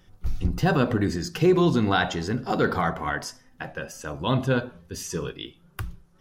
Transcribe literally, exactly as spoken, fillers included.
Inteva produces cables and latches and other car parts at the Salonta facility.